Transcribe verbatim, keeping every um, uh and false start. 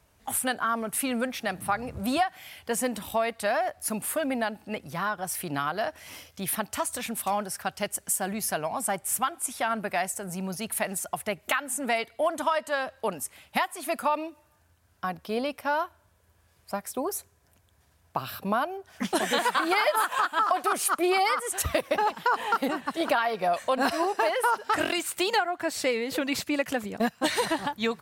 offenen Armen und vielen Wünschen empfangen. Wir, das sind heute zum fulminanten Jahresfinale die fantastischen Frauen des Quartetts Salut Salon. Seit zwanzig Jahren begeistern sie Musikfans auf der ganzen Welt und heute uns. Herzlich willkommen, Angelika, sagst du's? Bachmann und du spielst, und du spielst die Geige und du bist Christina Rokaschewicz und ich spiele Klavier.